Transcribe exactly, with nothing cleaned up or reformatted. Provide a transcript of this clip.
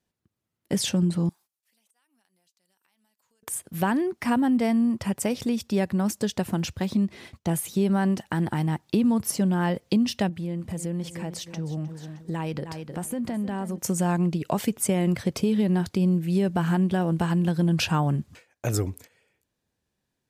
Ist schon so. Wann kann man denn tatsächlich diagnostisch davon sprechen, dass jemand an einer emotional instabilen Persönlichkeitsstörung leidet? Was sind denn da sozusagen die offiziellen Kriterien, nach denen wir Behandler und Behandlerinnen schauen? Also